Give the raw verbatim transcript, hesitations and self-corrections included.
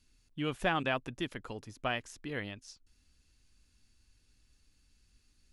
You have found out the difficulties by experience.